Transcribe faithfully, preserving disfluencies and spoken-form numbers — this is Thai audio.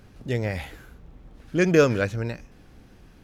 ยังไงเรื่องเดิมอยู่แล้วใช่ไหมเนี่ย